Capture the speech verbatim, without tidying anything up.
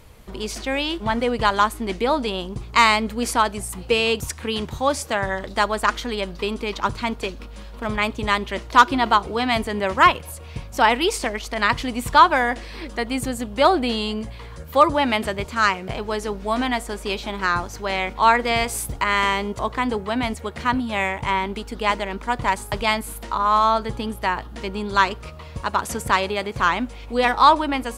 History. One day we got lost in the building and we saw this big screen poster that was actually a vintage, authentic from nineteen hundred, talking about women's and their rights. So I researched and actually discovered that this was a building for women's at the time. It was a women association house where artists and all kinds of women's would come here and be together and protest against all the things that they didn't like about society at the time. We are all women's